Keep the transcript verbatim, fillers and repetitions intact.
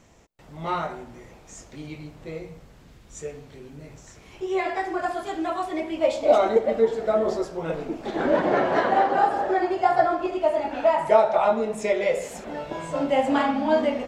Marile spirite se întâlnesc. Iertați-mă, dar soția dumneavoastră ne privește. Da, ne privește, dar nu o să spună nimic. Nu vreau să spună nimic, asta nu împiedică să ne privească. Gata, am înțeles. Sunteți mai mult decât